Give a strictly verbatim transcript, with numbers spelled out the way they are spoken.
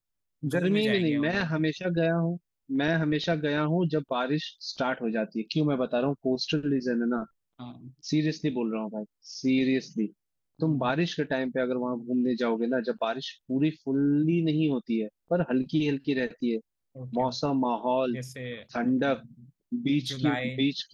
गर्मी में गर्मी में नहीं, जाएंगे हम मैं लोग। हमेशा गया हूँ। मैं हमेशा गया हूँ जब बारिश स्टार्ट हो जाती है। क्यों, मैं बता रहा हूँ, कोस्टल रीजन है ना। हाँ। सीरियसली बोल रहा हूँ भाई, सीरियसली। तुम हम्म। बारिश के टाइम पे अगर वहां घूमने जाओगे ना, जब बारिश पूरी फुल्ली नहीं होती है पर हल्की हल्की रहती है, ओके। मौसम, माहौल, जैसे ठंडक, बीच की जुलाई। बीच